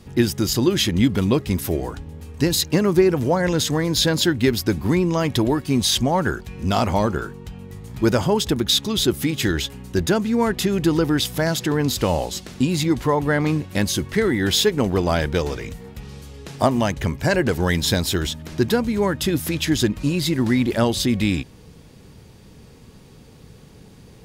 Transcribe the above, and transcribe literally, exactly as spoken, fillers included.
is the solution you've been looking for. This innovative wireless rain sensor gives the green light to working smarter, not harder. With a host of exclusive features, the W R two delivers faster installs, easier programming, and superior signal reliability. Unlike competitive rain sensors, the W R two features an easy-to-read L C D